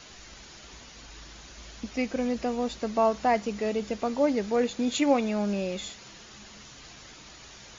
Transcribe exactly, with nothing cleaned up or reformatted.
Ты кроме того, что болтать и говорить о погоде, больше ничего не умеешь.